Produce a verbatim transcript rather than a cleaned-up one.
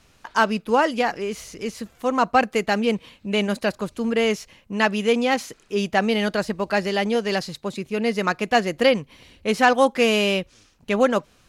habitual, ya es, es forma parte también de nuestras costumbres navideñas y también en otras épocas del año de las exposiciones de maquetas de tren. Es algo que, que bueno,